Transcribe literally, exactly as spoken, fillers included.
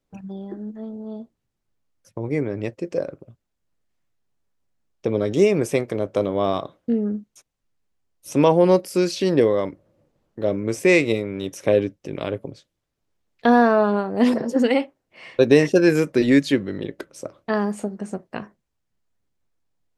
あれやんないね。スマホゲーム何やってたやろな。でもな、ゲームせんくなったのは、うん。スマホの通信量が、が無制限に使えるっていうのはあるかもしああ、なるほどね。れない。電車でずっと YouTube 見るからさ。ああ、そっかそっか。